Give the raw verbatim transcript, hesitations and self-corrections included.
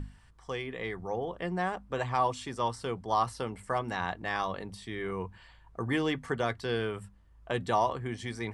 played a role in that, but how she's also blossomed from that now into a really productive adult who's using